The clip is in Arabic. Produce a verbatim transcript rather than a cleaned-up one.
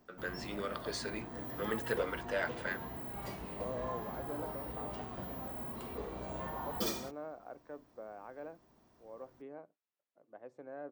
البنزين ولا القصه دي، المهم انت تبقى مرتاح، فاهم؟ اه وعايز اقول لك كمان ساعات بفضل ان انا اركب عجله واروح بيها، بحس ان هي